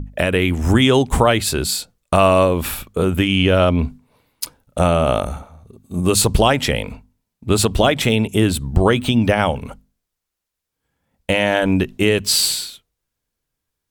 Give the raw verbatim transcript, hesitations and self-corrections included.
at a real crisis of the um, uh, the supply chain. The supply chain is breaking down, and it's